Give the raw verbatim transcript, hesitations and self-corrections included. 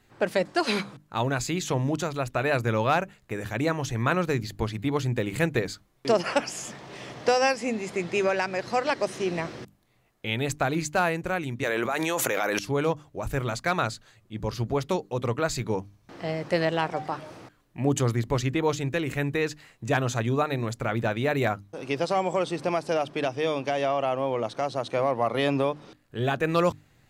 Perfecto. Aún así, son muchas las tareas del hogar que dejaríamos en manos de dispositivos inteligentes. Todas, todas sin distintivo. La mejor, la cocina. En esta lista entra limpiar el baño, fregar el suelo o hacer las camas. Y por supuesto, otro clásico. Eh, tender la ropa. Muchos dispositivos inteligentes ya nos ayudan en nuestra vida diaria. Quizás a lo mejor el sistema este de aspiración que hay ahora nuevo en las casas, que vas barriendo. La tecnología